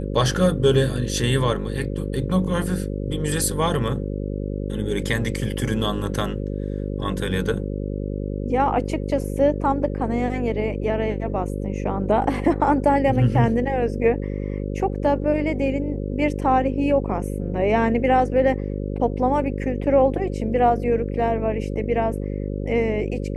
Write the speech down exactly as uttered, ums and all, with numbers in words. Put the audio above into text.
Başka böyle hani şeyi var mı? Etno- etnografi bir müzesi var mı? Hani böyle kendi kültürünü anlatan Antalya'da. Ya açıkçası tam da kanayan yere yaraya bastın şu anda. Antalya'nın kendine özgü çok da böyle derin bir tarihi yok aslında. Yani biraz böyle toplama bir kültür olduğu için biraz yörükler var işte biraz e, iç